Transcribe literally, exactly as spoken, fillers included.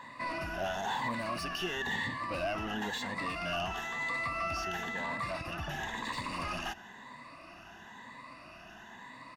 uh, when I was a kid, but I really wish I did now. You see, we got nothing.